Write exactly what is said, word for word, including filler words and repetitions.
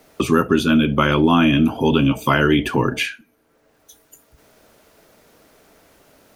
was represented by a lion holding a fiery torch.